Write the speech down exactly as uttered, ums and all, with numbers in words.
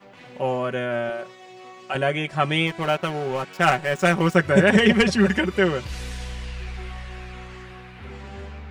और अलग एक हमें थोड़ा सा वो अच्छा ऐसा हो सकता है इमेज शूट करते हुए।